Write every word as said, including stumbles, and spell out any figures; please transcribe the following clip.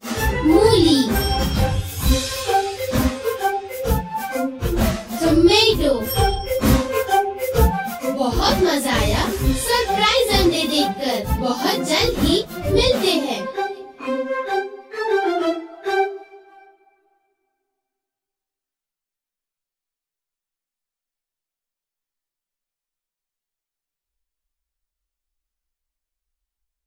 मूली, टोमेटो। बहुत मजा आया सरप्राइज अंडे देखकर। बहुत जल्द ही मिलते हैं।